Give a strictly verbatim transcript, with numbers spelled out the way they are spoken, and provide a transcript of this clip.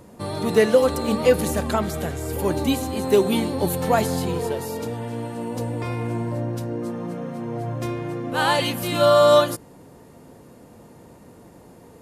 to the Lord in every circumstance, for this is the will of Christ Jesus. But if you